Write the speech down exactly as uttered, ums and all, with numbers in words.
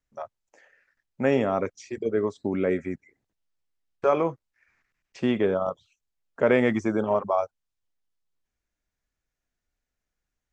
ना। नहीं यार, अच्छी तो देखो स्कूल लाइफ ही थी। चलो ठीक है यार, करेंगे किसी दिन और बात।